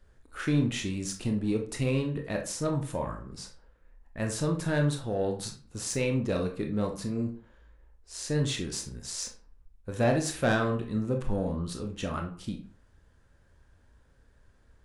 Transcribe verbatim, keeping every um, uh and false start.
Cream cheese can be obtained at some farms, and sometimes holds the same delicate melting sensuousness that is found in the poems of John Keats.